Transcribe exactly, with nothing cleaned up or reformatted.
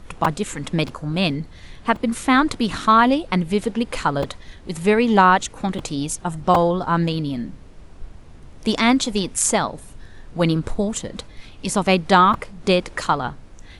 by different medical men, have been found to be highly and vividly coloured with very large quantities of bole armenian. The anchovy itself, when imported, is of a dark, dead colour,